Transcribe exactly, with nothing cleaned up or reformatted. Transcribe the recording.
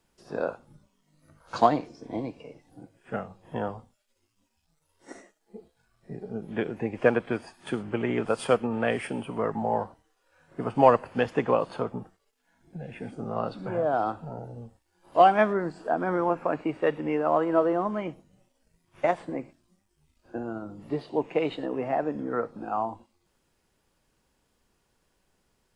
uh, claims in any case. Sure, yeah. Do you think he tended to to believe that certain nations were more, he was more optimistic about certain nations than others, perhaps? Yeah. Uh, well, I remember, I remember one point he said to me, well, you know, the only ethnic uh, dislocation that we have in Europe now